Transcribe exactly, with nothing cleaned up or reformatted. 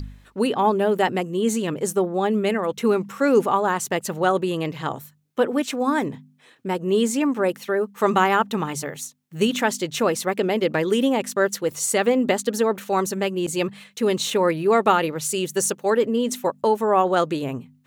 We all know that magnesium is the one mineral to improve all aspects of well-being and health. But which one? Magnesium Breakthrough from Bioptimizers, the trusted choice recommended by leading experts with seven best-absorbed forms of magnesium to ensure your body receives the support it needs for overall well-being.